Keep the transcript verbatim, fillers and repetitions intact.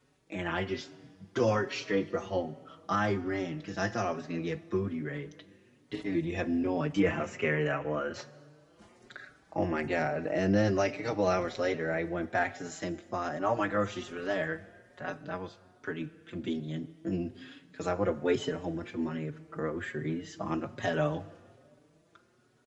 and I just dart straight for home. I ran because I thought I was gonna get booty raped. Dude, you have no idea how scary that was. Oh my god. And then like a couple hours later, I went back to the same spot and all my groceries were there. That that was pretty convenient, and because I would have wasted a whole bunch of money of groceries on a pedo.